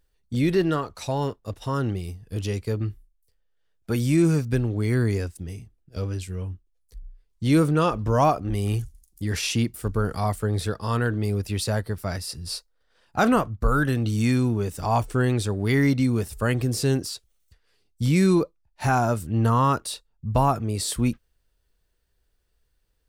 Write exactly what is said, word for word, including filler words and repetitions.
You did not call upon me, O Jacob, but you have been weary of me, O Israel. You have not brought me your sheep for burnt offerings or honored me with your sacrifices. I have not burdened you with offerings or wearied you with frankincense. You have not bought me sweet